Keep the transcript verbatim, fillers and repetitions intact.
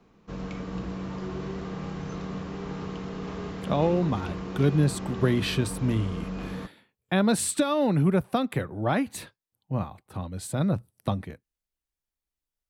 Oh my goodness gracious me. Emma Stone, who'da thunk it, right? Well, Thomas Senna thunk it.